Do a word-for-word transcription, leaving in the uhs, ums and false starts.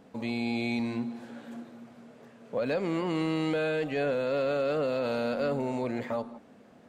ولما جاءهم الحق